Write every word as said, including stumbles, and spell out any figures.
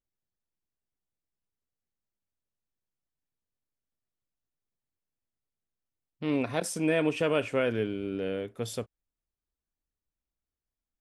مم، حاسس ان هي مشابهة شوية للقصة.